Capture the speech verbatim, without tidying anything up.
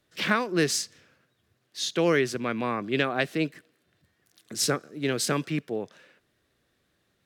Countless stories of my mom. You know, I think some, you know, some people,